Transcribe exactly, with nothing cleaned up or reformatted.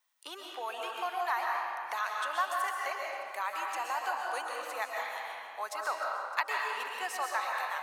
ᱤᱧ ᱯᱚᱞᱞᱤ ᱠᱚᱨᱚᱱᱟᱭ ᱫᱟᱜ ᱡᱚᱞᱟᱝ ᱥᱮᱫ ᱛᱮ ᱜᱟᱹᱰᱤ ᱪᱟᱞᱟᱣ ᱫᱚ ᱵᱟᱹᱧ ᱠᱩᱥᱤᱭᱟᱜ ᱛᱟᱦᱮᱸ ᱚᱡᱮ ᱫᱚ ᱟᱹᱰᱤ ᱦᱤᱨᱠᱟᱹ ᱥᱚ ᱛᱟᱦᱮᱸ ᱠᱟᱱᱟ᱾